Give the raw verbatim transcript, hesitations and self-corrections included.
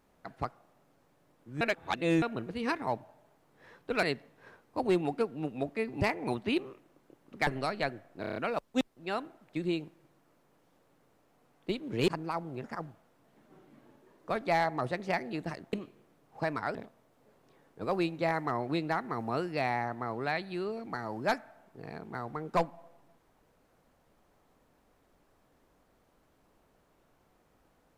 Phật quả như mình mới thấy hết hồn. Tức là có nguyên một cái một, một cái tháng màu tím cần đó dần, đó là nguyên nhóm chữ Thiên. Tím rỉ thanh long nghĩa không. Có cha màu sáng sáng như tím khoai mỡ, rồi có nguyên cha màu nguyên đám màu mỡ gà, màu lá dứa, màu gất, màu măng cục.